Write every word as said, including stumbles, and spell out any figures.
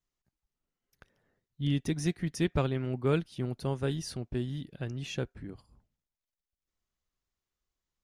Il est exécuté par les Mongols qui ont envahi son pays à Nishapur.